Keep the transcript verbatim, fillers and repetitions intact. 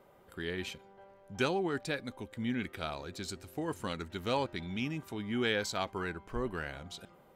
Creation. Delaware Technical Community College is at the forefront of developing meaningful U A S operator programs